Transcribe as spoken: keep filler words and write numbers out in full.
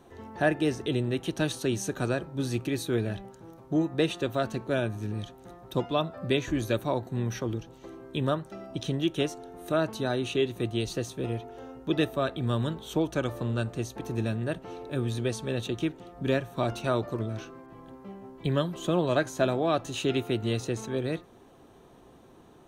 Herkes elindeki taş sayısı kadar bu zikri söyler. Bu beş defa tekrar edilir. Toplam beş yüz defa okunmuş olur. İmam ikinci kez Fatiha-i Şerife diye ses verir. Bu defa imamın sol tarafından tespit edilenler Evzu Besmele çekip birer Fatiha okurlar. İmam son olarak Salavat-ı Şerife diye ses verir.